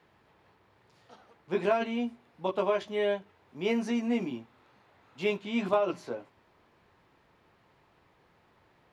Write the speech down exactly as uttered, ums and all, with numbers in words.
Wygrali, bo to właśnie między innymi dzięki ich walce